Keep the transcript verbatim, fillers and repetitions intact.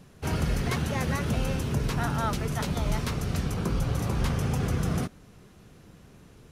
Jalan eh. Heeh, becaknya ya.